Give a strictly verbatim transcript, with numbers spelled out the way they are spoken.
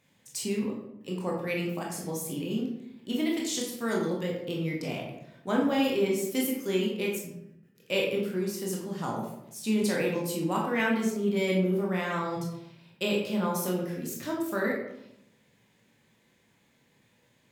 to incorporating flexible seating, even if it's just for a little bit in your day. One way is physically, it's it improves physical health. Students are able to walk around as needed, move around. It can also increase comfort.